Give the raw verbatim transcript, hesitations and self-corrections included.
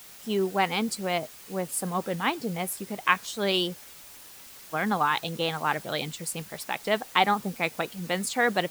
if you went into it with some open-mindedness, you could actually learn a lot and gain a lot of really interesting perspective. I don't think I quite convinced her, but if